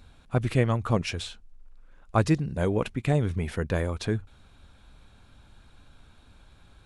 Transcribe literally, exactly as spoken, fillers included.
I became unconscious. I didn't know what became of me for a day or two.